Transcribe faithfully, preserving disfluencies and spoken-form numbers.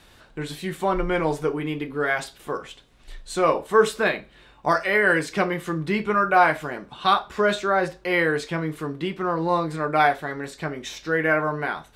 there's a few fundamentals that we need to grasp first. So, first thing, our air is coming from deep in our diaphragm. Hot pressurized air is coming from deep in our lungs and our diaphragm, and it's coming straight out of our mouth.